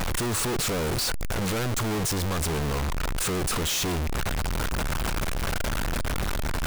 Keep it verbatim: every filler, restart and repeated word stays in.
Phil Fitz rose and ran towards his mother-in-law, for it was she.